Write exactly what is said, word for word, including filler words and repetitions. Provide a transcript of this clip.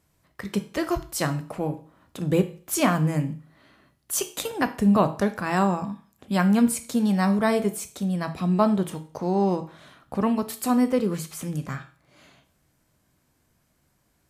그렇게 뜨겁지 않고 좀 맵지 않은 치킨 같은 거 어떨까요? 양념치킨이나 후라이드 치킨이나 반반도 좋고 그런 거 추천해드리고 싶습니다.